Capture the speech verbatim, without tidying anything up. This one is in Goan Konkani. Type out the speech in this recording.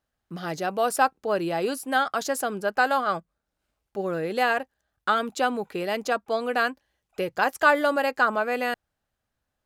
म्हाज्या बॉसाक पर्यायूच ना अशें समजतालों हांव, पळयल्यार आमच्या मुखेल्यांच्या पंगडान तेकाच काडलो मरे कामावेल्यान.